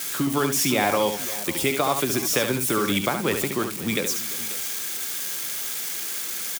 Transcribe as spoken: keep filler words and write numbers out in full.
Vancouver and Seattle. The kickoff is at seven thirty. By the way, I think we're, we got